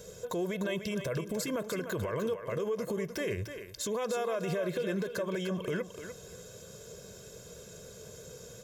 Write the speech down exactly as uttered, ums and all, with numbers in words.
Covid nineteen தடுப்பூசி மக்களுக்கு வழங்கப்படுவது குறித்து சுகாதார அதிகாரிகள் எந்த கவலையும் எழுப்ப